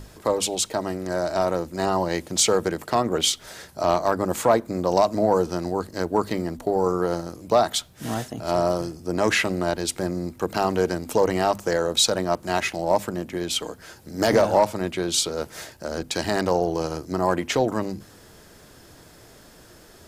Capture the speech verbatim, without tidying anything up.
Proposals coming uh, out of now a conservative Congress uh, are going to frighten a lot more than work, uh, working and poor uh, blacks. No, I think so. Uh, the notion that has been propounded and floating out there of setting up national orphanages or mega yeah. orphanages uh, uh, to handle uh, minority children